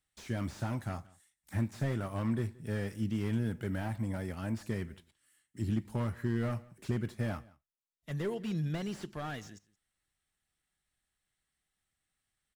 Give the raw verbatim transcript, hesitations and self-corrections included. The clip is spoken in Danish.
Shyam Sankar, han taler om det øh, i de indledende bemærkninger i regnskabet. Vi kan lige prøve at høre klippet her. And there will be many surprises.